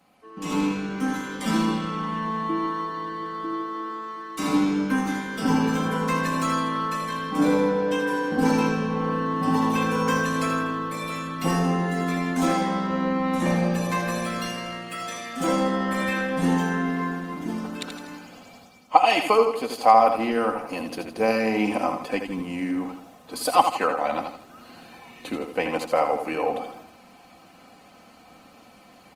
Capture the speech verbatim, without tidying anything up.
Hi folks, it's Todd here, and today I'm taking you to South Carolina to a famous battlefield